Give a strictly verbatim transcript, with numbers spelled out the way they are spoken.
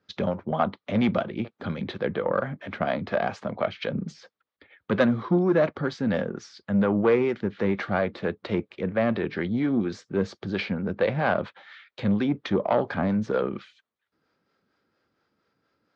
don't want anybody coming to their door and trying to ask them questions. But then who that person is and the way that they try to take advantage or use this position that they have can lead to all kinds of